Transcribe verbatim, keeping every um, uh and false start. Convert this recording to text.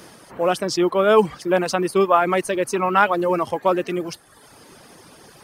Olasten ziuko deu, lehen esan dizut, ba, emaitzek etzien honak, baina bueno, joko aldetik nik uste